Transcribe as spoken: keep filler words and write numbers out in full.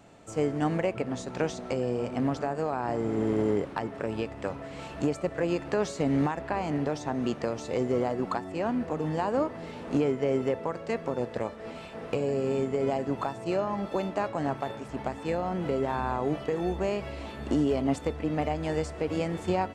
Es el nombre que nosotros eh, hemos dado al, al proyecto, y este proyecto se enmarca en dos ámbitos, el de la educación por un lado y el del deporte por otro. El de la educación cuenta con la participación de la U P V y en este primer año de experiencia